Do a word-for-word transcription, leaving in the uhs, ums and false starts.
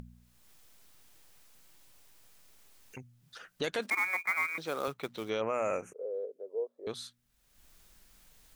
Ya que tú mencionado que estudiabas eh, negocios,